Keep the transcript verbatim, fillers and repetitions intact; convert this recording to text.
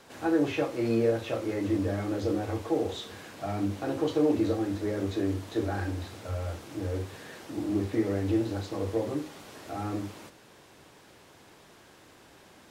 and they'll shut the, uh, shut the engine down as a matter of course. Um, and of course they're all designed to be able to, to land uh, you know, with fewer engines, that's not a problem. Um,